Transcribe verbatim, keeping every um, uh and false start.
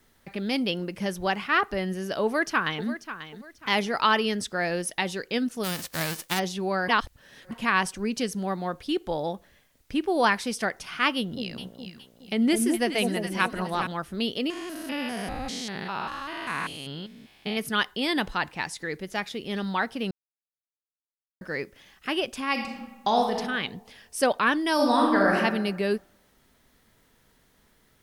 recommending, because what happens is over time, over time, over time, as your audience grows, as your influence grows, as your podcast reaches more and more people, people will actually start tagging you. And this and is the thing is that has happened a lot more for me. Any, and it's not in a podcast group. It's actually in a marketing group. I get tagged all the time. So I'm no longer having to go